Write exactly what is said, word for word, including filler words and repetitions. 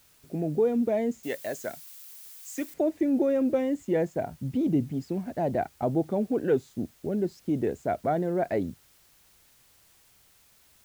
kuma goyon bayan siyasa. Siffofin goyon bayan siyasa bi da bi sun haɗa da abokan hulɗarsu wanda suke da saɓanin ra'ayi.